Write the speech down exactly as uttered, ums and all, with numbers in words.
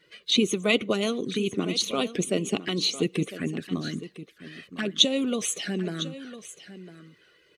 She's a Red Whale Lead Managed Thrive presenter, and she's a good friend of mine. Now, Jo lost her mum